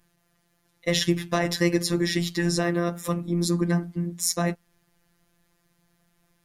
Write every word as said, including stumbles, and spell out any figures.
Er schrieb Beiträge zur Geschichte seiner von ihm so genannten „Zweiten